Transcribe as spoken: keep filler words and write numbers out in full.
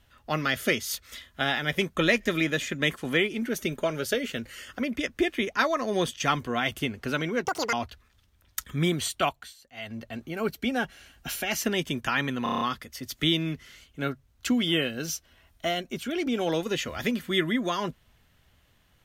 on my face. Uh, and I think collectively this should make for very interesting conversation. I mean, Petri, I want to almost jump right in because, I mean, we're talking about meme stocks and, and you know, it's been a, a fascinating time in the markets. It's been, you know, two years and it's really been all over the show. I think if we rewound